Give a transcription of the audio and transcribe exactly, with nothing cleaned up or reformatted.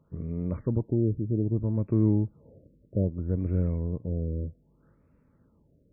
Na sobotu, jestli se dobře pamatuju, tak zemřel